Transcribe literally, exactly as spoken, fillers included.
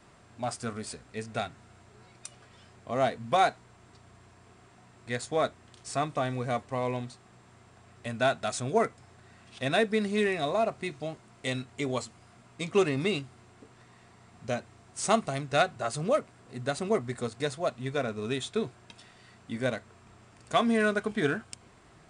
master reset. It's done. Alright, but guess what? Sometimes we have problems and that doesn't work. And I've been hearing a lot of people, and it was including me, that sometimes that doesn't work. It doesn't work because guess what? You gotta do this too. You gotta come here on the computer